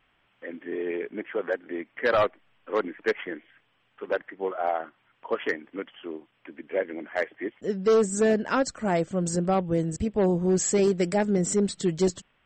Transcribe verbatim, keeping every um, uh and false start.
and uh, make sure that they carry out road inspections so that people are cautioned not to, to be driving on high speeds. There's an outcry from Zimbabweans, people who say the government seems to just